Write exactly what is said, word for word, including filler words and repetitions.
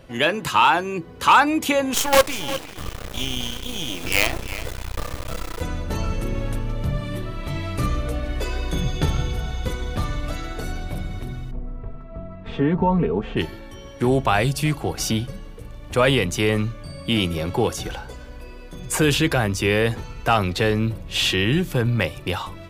人谈谈天说地已一年。时光流逝，如白驹过隙，转眼间一年过去了。此时感觉当真十分美妙。